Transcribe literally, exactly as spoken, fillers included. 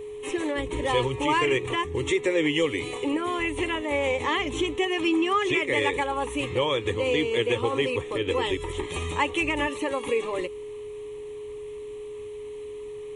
Nuestra es un chiste, de, un chiste de Viñoli. No, ese era de... Ah, el chiste de Viñoli, sí, el de la calabacita. No, el de Home Depot. El de Home Depot, el de Home Depot, sí. Hay que ganarse los frijoles.